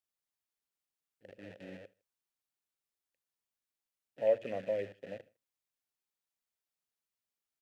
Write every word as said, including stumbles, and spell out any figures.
और सुनाता हूँ एक सुनो।